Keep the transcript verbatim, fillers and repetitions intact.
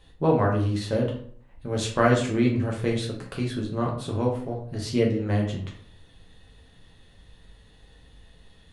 "Well, Marty," he said, and was surprised to read in her face that the case was not so hopeful as he had imagined.